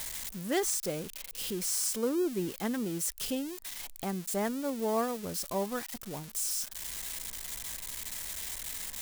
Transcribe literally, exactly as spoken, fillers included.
This day he slew the enemy's king, and then the war was over at once.